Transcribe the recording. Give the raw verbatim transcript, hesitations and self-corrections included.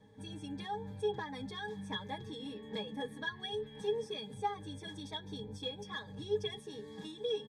进行中，劲霸男装、乔丹体育、美特斯邦威精选夏季秋季商品全场一折起，一律